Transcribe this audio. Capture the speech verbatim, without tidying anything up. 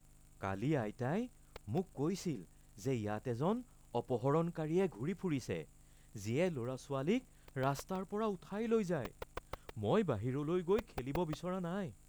কালি আইতাই মোক কৈছিল যে ইয়াত এজন অপহৰণকাৰীয়ে ঘূৰি ফুৰিছে যিয়ে ল'ৰা-ছোৱালীক ৰাস্তাৰ পৰা উঠাই লৈ যায়। মই বাহিৰলৈ গৈ খেলিব বিচৰা নাই।